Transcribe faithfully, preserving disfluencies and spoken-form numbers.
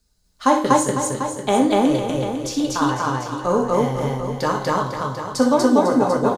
hyphen N A T I O O N dot com to learn more.